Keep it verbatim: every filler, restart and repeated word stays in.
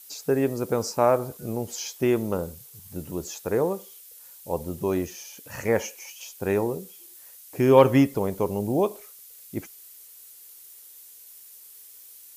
estaríamos a pensar num sistema de duas estrelas, ou de dois restos de estrelas, que orbitam em torno um do outro,